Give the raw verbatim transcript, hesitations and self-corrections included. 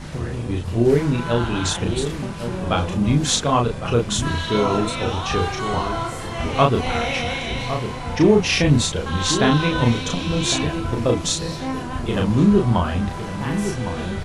He was boring the elderly spinster about a new scarlet cloaks with girls of the church choir and other parish matters. George Shenstone is standing on the topmost step of the boat stair, in a mood of mind, in a mood of mind.